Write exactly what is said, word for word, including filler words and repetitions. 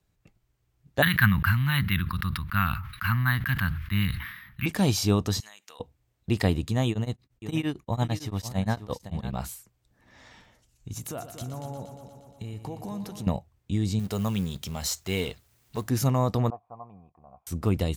誰かの考えていることとか考え方って理解しようとしないと理解できないよねっていうお話をしたいなと思います。実は昨日、えー、高校の時の友人と飲みに行きまして、僕その友達と飲みに行くのがすっごい大